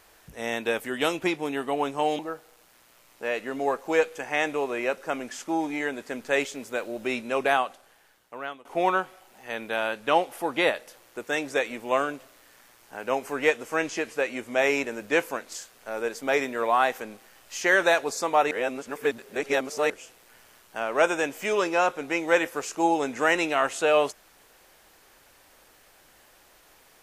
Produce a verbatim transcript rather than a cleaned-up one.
And uh, if you're young people and you're going home, that you're more equipped to handle the upcoming school year and the temptations that will be, no doubt, around the corner. And uh, don't forget the things that you've learned. Uh, don't forget the friendships that you've made and the difference uh, that it's made in your life. And share that with somebody. Uh, rather than fueling up and being ready for school and draining ourselves,